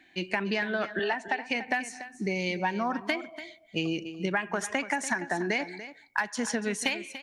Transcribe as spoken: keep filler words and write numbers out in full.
eh, cambiando las tarjetas de Banorte, eh, de Banco Azteca, Santander, H S B C